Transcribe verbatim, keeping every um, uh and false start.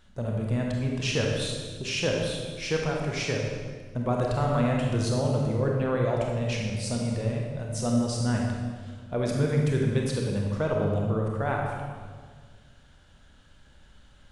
Then I began to meet the ships, the ships, ship after ship, and by the time I entered the zone of the ordinary alternation of sunny day and sunless night, I was moving through the midst of an incredible number of craft.